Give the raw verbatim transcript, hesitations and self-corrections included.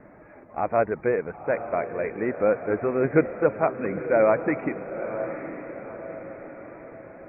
I've had a bit of a setback lately, but there's other good stuff happening, so I think it's